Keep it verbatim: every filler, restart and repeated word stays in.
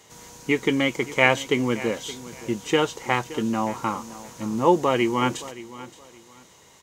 You can make a casting with this. You just have to know how. And nobody wants to